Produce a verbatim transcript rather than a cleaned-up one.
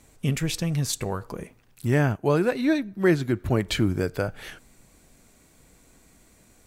interesting historically. Yeah. Well, that, you raise a good point too, that the